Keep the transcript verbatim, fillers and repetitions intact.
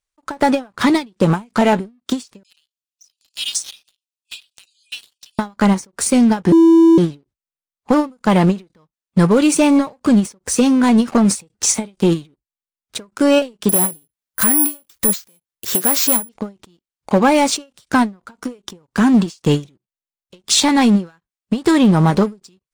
この方ではかなり手前から分岐しており、側から側線が分岐している。ホームから見ると、上り線の奥に側線がにほん設置されている。直営駅であり、管理駅として、東我孫子駅、小林駅間の各駅を管理している。駅舎内には、緑の窓口、